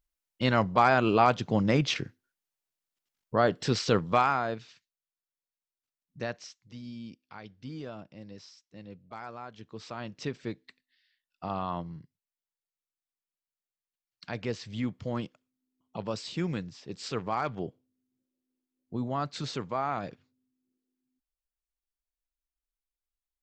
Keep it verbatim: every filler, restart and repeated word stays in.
in our biological nature, right? To survive, that's the idea in its in a biological scientific um I guess viewpoint of us humans. It's survival. We want to survive.